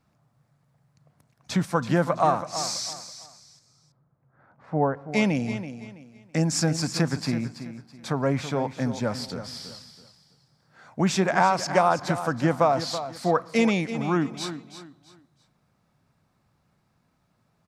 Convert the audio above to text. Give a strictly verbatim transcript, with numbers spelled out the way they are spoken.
to forgive us for any insensitivity to racial injustice. We should ask God to forgive us for any root